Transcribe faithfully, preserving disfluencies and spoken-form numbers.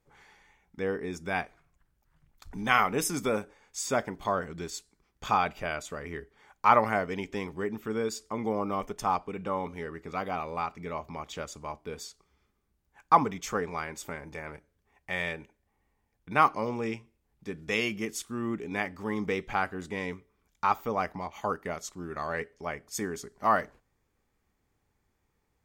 there is that. Now, this is the second part of this podcast right here. I don't have anything written for this. I'm going off the top of the dome here because I got a lot to get off my chest about this. I'm a Detroit Lions fan, damn it. And not only did they get screwed in that Green Bay Packers game, I feel like my heart got screwed, all right? Like, seriously. All right.